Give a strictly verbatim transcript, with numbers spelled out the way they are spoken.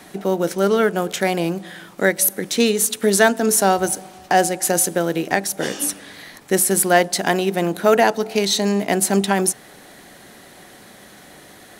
People with little or no training or expertise to present themselves as, as accessibility experts. This has led to uneven code application and sometimes